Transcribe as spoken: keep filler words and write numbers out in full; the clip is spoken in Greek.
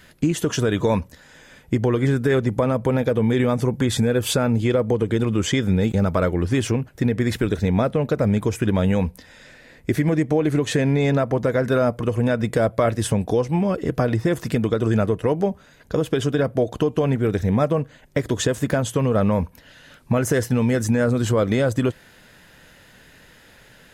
ή στο εξωτερικό. Υπολογίζεται ότι πάνω από ένα εκατομμύριο άνθρωποι συνέρευσαν γύρω από το κέντρο του Σίδνεϊ για να παρακολουθήσουν την επίδειξη πυροτεχνημάτων κατά μήκος του λιμανιού. Η φήμη ότι η πόλη φιλοξενεί ένα από τα καλύτερα πρωτοχρονιάτικα πάρτι στον κόσμο επαληθεύτηκε με τον καλύτερο δυνατό τρόπο, καθώς περισσότεροι από οκτώ τόνοι πυροτεχνημάτων εκτοξεύτηκαν στον ουρανό. Μάλιστα, η αστυνομία της Νέας Νότιας Ουαλίας δήλωσε